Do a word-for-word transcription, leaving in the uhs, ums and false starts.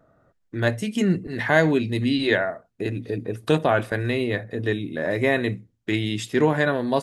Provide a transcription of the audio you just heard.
ما تيجي نحاول نبيع ال- ال- القطع الفنية اللي الأجانب بيشتروها هنا من